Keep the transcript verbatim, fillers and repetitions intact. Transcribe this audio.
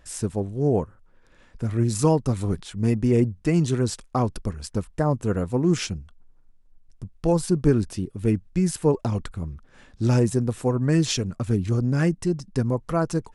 civil war, the result of which may be a dangerous outburst of counter-revolution. The possibility of a peaceful outcome lies in the formation of a united democratic